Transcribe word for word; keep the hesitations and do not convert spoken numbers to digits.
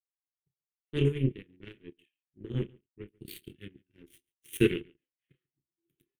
Following their marriage, Maud refers to him as Cyril.